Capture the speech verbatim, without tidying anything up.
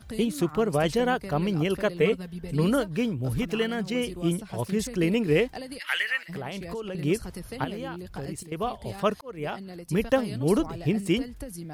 ᱤᱧ ᱥᱩᱯᱟᱨᱵᱷᱟᱭᱡᱟᱨᱟᱜ ᱠᱟᱹᱢᱤ ᱧᱮᱞ ᱠᱟᱛᱮ ᱱᱩᱱᱟᱹᱜ ᱜᱤᱧ ᱢᱩᱦᱤᱛ ᱞᱮᱱᱟ ᱡᱮ ᱤᱧ ᱚᱯᱷᱤᱥ ᱠᱞᱤᱱᱤᱝ ᱨᱮ ᱟᱞᱮᱨᱮᱱ ᱠᱞᱟᱭᱮᱱᱴ ᱠᱚ ᱞᱟᱹᱜᱤᱫ ᱟᱞᱮᱭᱟᱜ ᱯᱚᱨᱤᱥᱮᱵᱟ ᱚᱯᱷᱟᱨ ᱠᱚ ᱨᱮᱭᱟᱜ ᱢᱤᱫᱴᱟᱝ ᱢᱩᱲᱩᱫ ᱦᱤᱸᱥᱤᱧ